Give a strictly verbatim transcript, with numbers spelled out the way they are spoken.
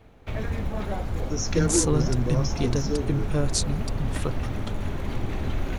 Insolent, impudent, impertinent, and flippant.